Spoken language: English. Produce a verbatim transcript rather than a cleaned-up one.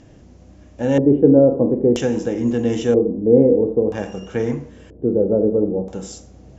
An additional complication is that Indonesia may also have a claim to the relevant waters.